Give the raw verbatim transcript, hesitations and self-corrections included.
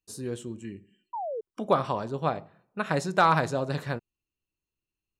四月数据，不管好还是坏，那还是大家还是要再看。